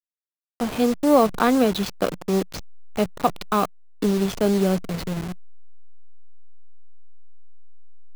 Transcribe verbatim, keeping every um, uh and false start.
A handful of unregistered groups have popped out in recent years as well.